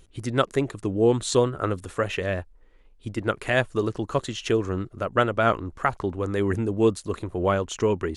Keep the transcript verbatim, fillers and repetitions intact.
He did not think of the warm sun and of the fresh air. He did not care for the little cottage children that ran about and prattled when they were in the woods looking for wild strawberries.